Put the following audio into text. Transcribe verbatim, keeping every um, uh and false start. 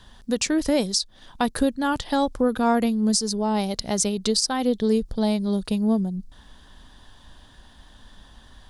The truth is, I could not help regarding Missus Wyatt as a decidedly plain-looking woman.